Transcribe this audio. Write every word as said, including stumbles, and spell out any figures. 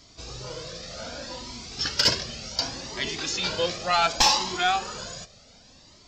As you can see, both fries are screwed out.